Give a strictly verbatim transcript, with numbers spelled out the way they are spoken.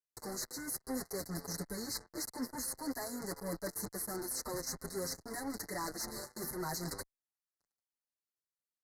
Com os quinze politécnicos do país, este concurso conta ainda com a participação das escolas superiores não integradas, enfermagem de